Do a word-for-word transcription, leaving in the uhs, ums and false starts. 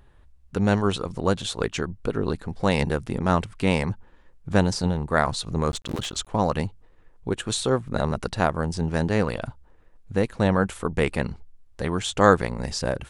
The members of the legislature bitterly complained of the amount of game, venison and grouse of the most delicious quality, which was served them at the taverns in Vandalia. They clamored for bacon. They were starving, they said,